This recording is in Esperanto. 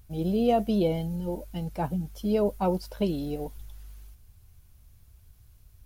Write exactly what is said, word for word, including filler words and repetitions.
Familia bieno en Karintio, Aŭstrio.